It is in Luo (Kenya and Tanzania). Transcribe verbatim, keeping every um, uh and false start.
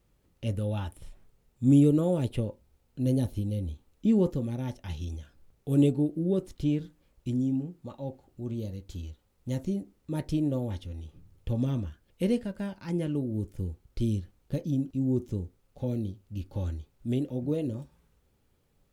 e dho wath. Miyo nowacho ne nyathine ni, iwuotho marach ahinya. Onego uwuoth tir e nyimu ma ok uriere tir. Nyathi matin nowacho ni, to mama, ere kaka anyalo wuotho tir ka in iwuotho koni gi koni? Min ogweno